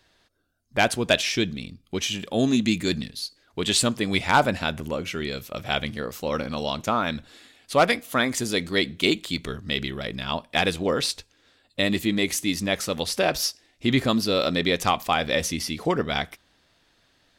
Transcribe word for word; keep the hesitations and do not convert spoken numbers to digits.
That's what that should mean, which should only be good news, which is something we haven't had the luxury of, of having here at Florida in a long time. So I think Franks is a great gatekeeper maybe right now at his worst. And if he makes these next level steps, he becomes a, a maybe a top five S E C quarterback.